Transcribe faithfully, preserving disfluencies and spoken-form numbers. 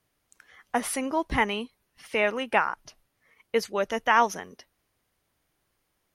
A single penny, fairly got, is worth a thousand.